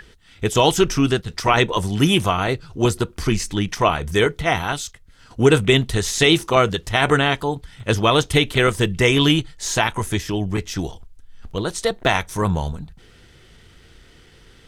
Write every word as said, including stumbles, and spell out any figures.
It's also true that the tribe of Levi was the priestly tribe. Their task would have been to safeguard the tabernacle as well as take care of the daily sacrificial ritual. Well, let's step back for a moment.